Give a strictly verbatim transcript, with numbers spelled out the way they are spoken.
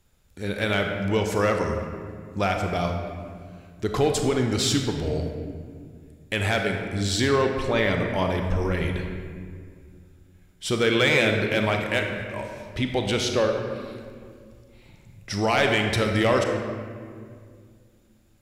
and, and I will forever laugh about the Colts winning the Super Bowl and having zero plan on a parade. So they land and like people just start driving to the arch.